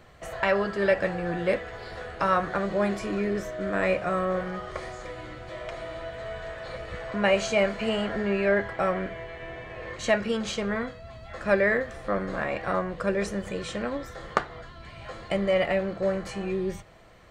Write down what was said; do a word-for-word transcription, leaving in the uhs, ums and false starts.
I will do like a nude lip. Um, I'm going to use my um, my Champagne New York um, Champagne Shimmer color from my um, Color Sensationals, and then I'm going to use